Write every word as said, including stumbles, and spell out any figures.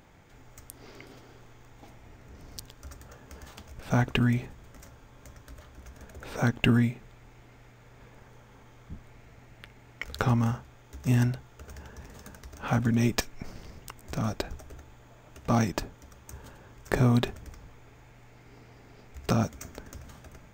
Factory, factory, comma, in, hibernate, dot, byte, code, dot,